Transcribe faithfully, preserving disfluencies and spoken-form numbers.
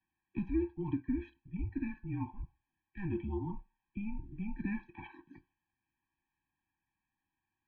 It wurdt oer de kust wynkrêft njoggen en it lân yn wynkrêft acht.